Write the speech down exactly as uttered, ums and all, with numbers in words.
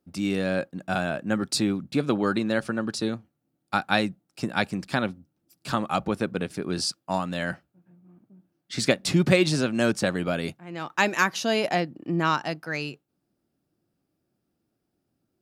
Do you, uh, number two, do you have the wording there for number two? I, I can I can kind of come up with it, but if it was on there. She's got two pages of notes, everybody. I know. I'm actually a, not a great